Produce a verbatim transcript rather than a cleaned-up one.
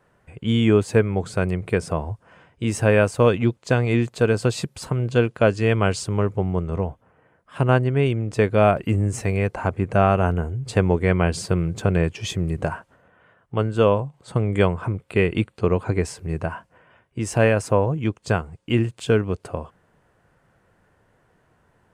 이요셉 목사님께서 이사야서 육 장 일 절에서 십삼 절까지의 말씀을 본문으로 하나님의 임재가 인생의 답이다라는 제목의 말씀 전해 주십니다. 먼저 성경 함께 읽도록 하겠습니다. 이사야서 육 장 일 절부터